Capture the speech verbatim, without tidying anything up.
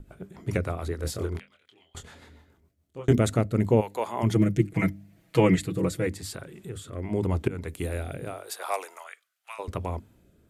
mikä tämä asia tässä oli. Toisin päässä katsoa, niin K K on semmoinen pikkuinen toimisto tuolla Sveitsissä, jossa on muutama työntekijä ja, ja se hallinnoi valtavaa